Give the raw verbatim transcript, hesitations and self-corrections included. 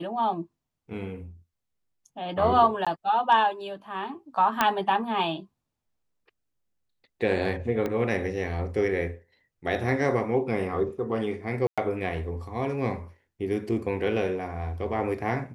đúng không? Ừ. Thì đố ông là có bao nhiêu tháng? Có hai mươi tám ngày. Trời ơi, mấy câu đố này bây giờ hỏi tôi rồi. Bảy tháng có ba mươi mốt ngày, hỏi có bao nhiêu tháng có ba mươi ngày còn khó đúng không? Thì tôi tôi còn trả lời là có ba mươi tháng.